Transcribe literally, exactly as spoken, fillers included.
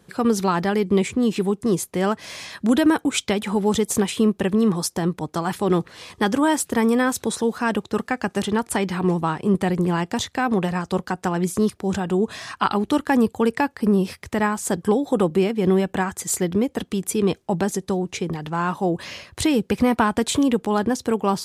Abychom zvládali dnešní životní styl, budeme už teď hovořit s naším prvním hostem po telefonu. Na druhé straně nás poslouchá doktorka Kateřina Cajthamlová, interní lékařka, moderátorka televizních pořadů a autorka několika knih, která se dlouhodobě věnuje práci s lidmi trpícími obezitou či nadváhou. Přeji pěkné páteční dopoledne z Proglasu.